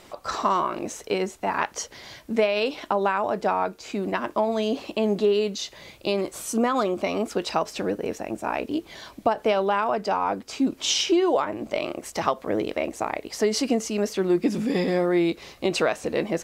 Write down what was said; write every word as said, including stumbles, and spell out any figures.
Kongs is that they allow a dog to not only engage in smelling things, which helps to relieve anxiety, but they allow a dog to chew on things to help relieve anxiety. So as you can see, Mister Luke is very interested in his